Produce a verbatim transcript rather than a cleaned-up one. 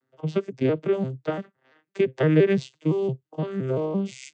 Cosa que te iba a preguntar, ¿qué tal eres tú con los